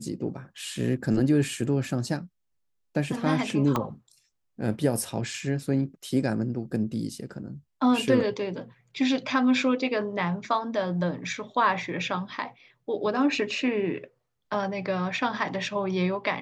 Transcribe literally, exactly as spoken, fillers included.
几度吧，十可能就是十度上下，但是它是那种呃比较潮湿，所以体感温度更低一些，可能。嗯，对的对的，就是他们说这个南方的冷是化学伤害。我我当时去呃那个上海的时候也有感